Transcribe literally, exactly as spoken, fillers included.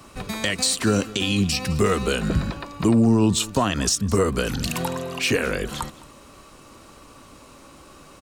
Extra aged bourbon. The world's finest bourbon. Share it.